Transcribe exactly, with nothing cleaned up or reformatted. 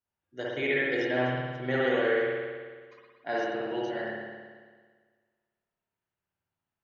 The theater is known familiarly as the Wiltern.